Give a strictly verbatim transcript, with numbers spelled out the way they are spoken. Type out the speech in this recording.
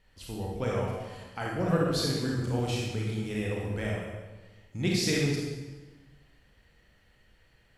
for a playoff. I one hundred percent agree with O S U making it in over Bama. Nick Saban's